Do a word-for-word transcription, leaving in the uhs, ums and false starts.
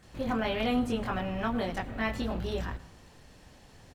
พี่ทำอะไรไม่ได้จริงๆค่ะมันนอกเหนือจากหน้าที่ของพี่ค่ะ